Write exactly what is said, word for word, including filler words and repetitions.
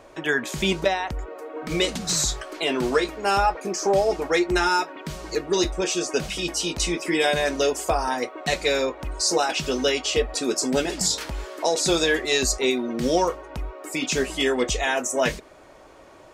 Standard feedback, mix, and rate knob control. The rate knob, it really pushes the P T two three nine nine Lo-Fi echo slash delay chip to its limits. Also, there is a warp feature here which adds like